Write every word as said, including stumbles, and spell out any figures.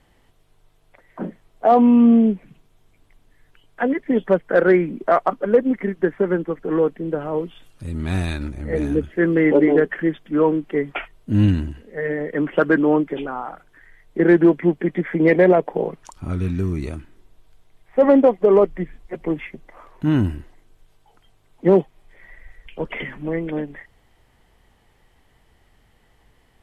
Um, I need to Pastor Ray. Uh, uh, let me greet the servants of the Lord in the house. Amen. Amen. And the family, the Christ yonke. Mm. Emhlabeni wonke la. iRadio Pulpit ifinyelela khona. Hallelujah. Servant of the Lord discipleship. Mm. Yo. Okay, moyengcwele.